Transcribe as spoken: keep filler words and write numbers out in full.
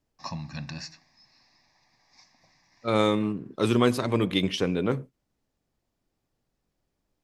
kommen könntest? Ähm, also du meinst einfach nur Gegenstände, ne?